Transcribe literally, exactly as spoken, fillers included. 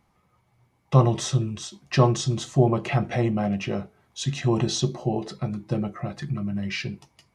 Donaldson, Johnson's former campaign manager, secured his support and the Democratic nomination.